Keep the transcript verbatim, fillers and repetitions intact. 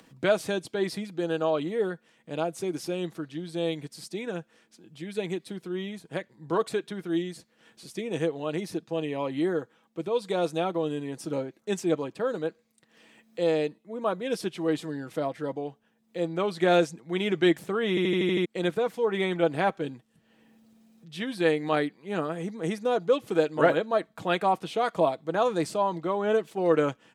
best headspace he's been in all year, and I'd say the same for Juzang Sestina. Juzang hit two threes. Heck, Brooks hit two threes. Sestina hit one. He's hit plenty all year. But those guys now going into the N C double A tournament, and we might be in a situation where you're in foul trouble, and those guys, we need a big three, and if that Florida game doesn't happen, Juzang might, you know, he, he's not built for that moment. Right. It might clank off the shot clock. But now that they saw him go in at Florida,